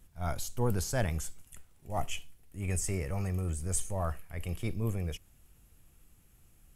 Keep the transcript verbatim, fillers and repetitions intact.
uh, store the settings, watch, you can see it only moves this far. I can keep moving this.